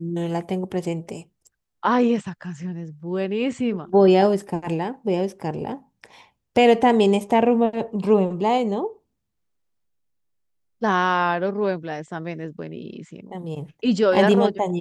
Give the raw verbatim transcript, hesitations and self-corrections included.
No la tengo presente. Ay, esa canción es buenísima. Voy a buscarla, voy a buscarla. Pero también está Rubén, Rubén Blades, ¿no? Claro, Rubén Blades también es buenísimo. También. Y Joey Andy Arroyo.